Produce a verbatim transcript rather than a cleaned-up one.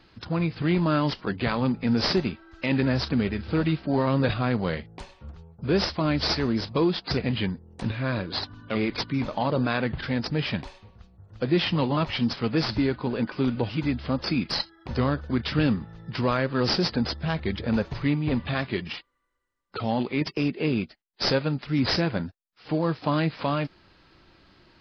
twenty-three miles per gallon in the city, and an estimated thirty-four on the highway. This five series boasts an engine, and has a eight-speed automatic transmission. Additional options for this vehicle include the heated front seats, dark wood trim, driver assistance package and the premium package. Call eight eight eight, seven three seven, four five five